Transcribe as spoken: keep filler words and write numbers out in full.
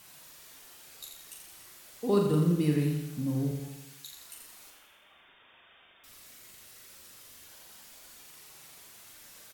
ọdọ mmiri na ugwu.